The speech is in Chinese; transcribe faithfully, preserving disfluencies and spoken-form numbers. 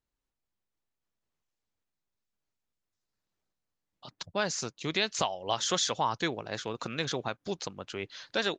啊，Twice 有点早了，说实话，对我来说，可能那个时候我还不怎么追，但是